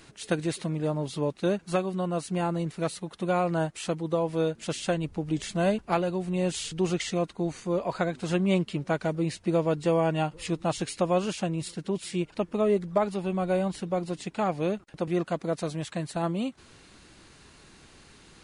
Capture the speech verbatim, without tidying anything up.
czterdzieści milionów złotych, zarówno na zmiany infrastrukturalne, przebudowy przestrzeni publicznej, ale również dużych środków o charakterze miękkim, tak aby inspirować działania wśród naszych stowarzyszeń, instytucji. To projekt bardzo wymagający, bardzo ciekawy. To wielka praca z mieszkańcami.